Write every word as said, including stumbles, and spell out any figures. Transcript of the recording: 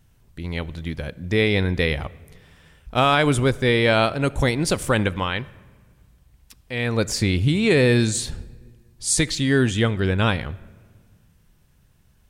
being able to do that day in and day out. Uh, I was with a uh, an acquaintance, a friend of mine, and let's see, he is six years younger than I am.